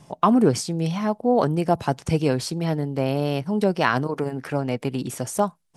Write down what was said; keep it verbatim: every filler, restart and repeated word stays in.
아무리 열심히 하고 언니가 봐도 되게 열심히 하는데 성적이 안 오른 그런 애들이 있었어?